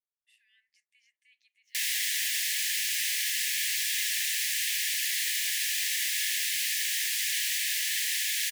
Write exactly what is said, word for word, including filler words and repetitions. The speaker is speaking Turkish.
Şu an ciddi ciddi gideceğim.